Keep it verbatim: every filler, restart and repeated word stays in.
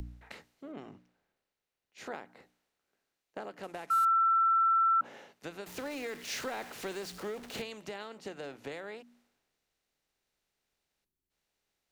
Hmm. Trek. That'll come back. The, the three-year trek for this group came down to the very